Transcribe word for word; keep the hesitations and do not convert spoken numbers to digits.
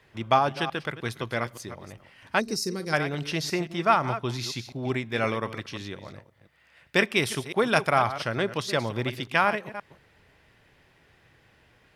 di budget per questa operazione, anche se magari non ci sentivamo così sicuri della loro precisione, perché su quella traccia noi possiamo verificare